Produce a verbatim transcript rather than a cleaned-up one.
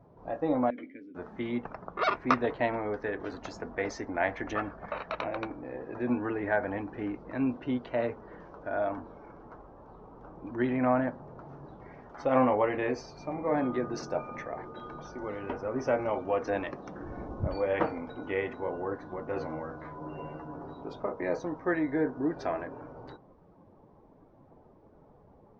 I think it might be because of the feed. The feed that came with it was just a basic nitrogen, and it didn't really have an N P, N P K um, reading on it. So I don't know what it is. So I'm going to go ahead and give this stuff a try. See what it is. At least I know what's in it. That way I can gauge what works, what doesn't work. This puppy has some pretty good roots on it.